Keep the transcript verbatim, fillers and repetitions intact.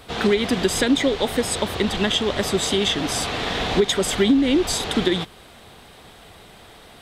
created the Central Office of International Associations, which was renamed to the